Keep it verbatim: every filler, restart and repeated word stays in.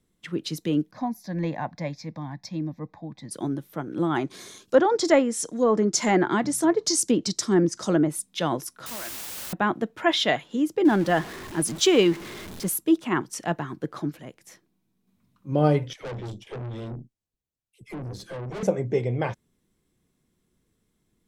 which is being constantly updated by our team of reporters on the front line. But on today's World in ten, I decided to speak to Times columnist Giles Coren about the pressure he's been under as a Jew to speak out about the conflict. My job is generally something big and massive.